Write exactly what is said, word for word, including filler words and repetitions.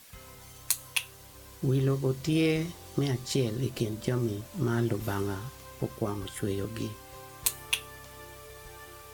Wi lobo tye me achiel I kin jami ma Lubanga okwamo chweyogi.